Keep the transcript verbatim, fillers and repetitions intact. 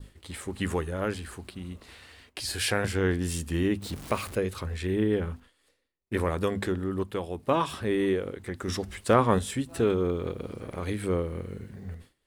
qu'il faut qu'ils voyagent, il faut qu'ils, qu'ils se changent les idées, qu'ils partent à l'étranger. Et voilà, donc l'auteur repart et quelques jours plus tard, ensuite, euh, arrive euh,